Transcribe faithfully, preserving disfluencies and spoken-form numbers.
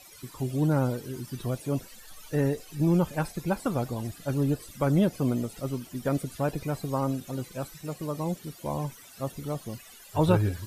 die Corona-Situation, äh, nur noch erste Klasse-Waggons. Also jetzt bei mir zumindest. Also die ganze zweite Klasse waren alles erste Klasse-Waggons, das war erste Klasse. Außer,